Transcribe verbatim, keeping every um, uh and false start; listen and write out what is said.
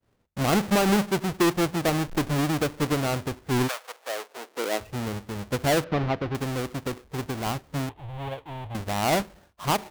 Manchmal müsste sich Beethoven damit begnügen, dass sogenannte Fehlerverzeichnisse erschienen sind. Das heißt, man hat also den Notentext so belassen, wie er eben war, hat